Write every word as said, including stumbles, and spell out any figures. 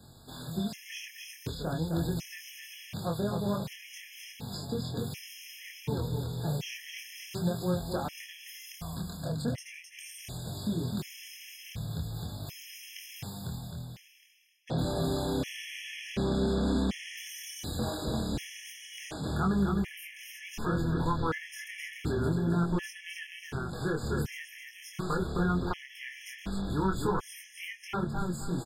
Signing is available on Stitcher and network dot enter key. Coming, coming. First incorporated in Indianapolis. This is Breakdown. Your source. I T C.